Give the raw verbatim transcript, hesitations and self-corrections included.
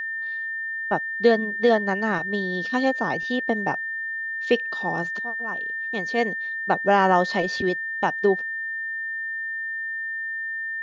แบบเดือนเดือนนั้นอ่ะมีค่าใช้จ่ายที่เป็นแบบฟิกคอสเท่าไหร่อย่างเช่นแบบเวลาเราใช้ชีวิตแบบดู